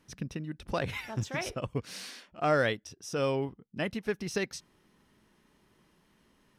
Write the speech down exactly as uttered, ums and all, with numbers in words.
has continued to play. That's right. So, all right. So nineteen fifty-six,